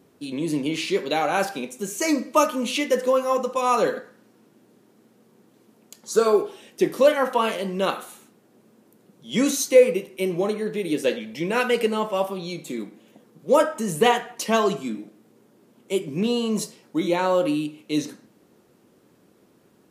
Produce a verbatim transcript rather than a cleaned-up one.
and using his shit without asking. It's the same fucking shit that's going on with the father. So, to clarify enough, you stated in one of your videos that you do not make enough off of YouTube. What does that tell you? It means reality is